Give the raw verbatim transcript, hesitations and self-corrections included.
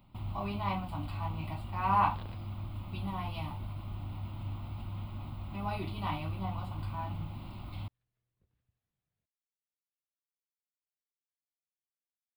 เพราะวินัยมันสำคัญไงกัสก้าวินัยอ่ะไม่ว่าอยู่ที่ไหนวินัยมันสำคัญ